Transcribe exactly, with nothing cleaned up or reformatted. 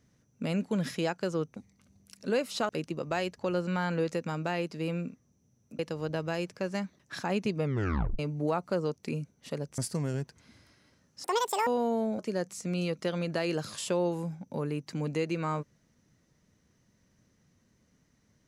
מעין קונחייה כזאת. לא אפשר, הייתי בבית כל הזמן, לא יוצאת מהבית, ואם בית עבודה בית כזה, חייתי בבועה כזאת של עצמי. מה זאת אומרת? זאת אומרת שלא... לא אמרתי לעצמי יותר מדי לחשוב, או להתמודד עם ה...